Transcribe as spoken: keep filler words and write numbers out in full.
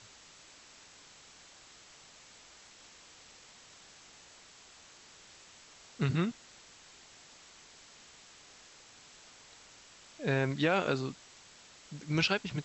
Mhm. Ähm, ja, also beschreib mich mit